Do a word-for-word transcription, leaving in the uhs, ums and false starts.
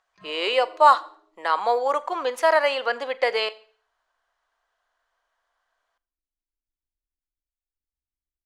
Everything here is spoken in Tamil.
ஏய் அப்பா, நம்ம ஊருக்கும் மின்சார ரயில் வந்து விட்டதே.